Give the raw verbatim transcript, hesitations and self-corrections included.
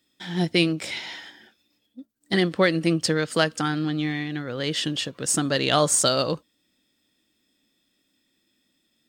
I think an important thing to reflect on when you're in a relationship with somebody also